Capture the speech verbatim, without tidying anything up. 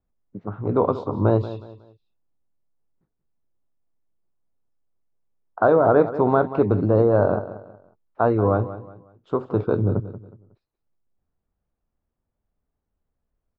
نحمده اصلا، ماشي. ايوه عرفته، مركب اللي هي. ايوه ايوه، شفت الفيلم ده.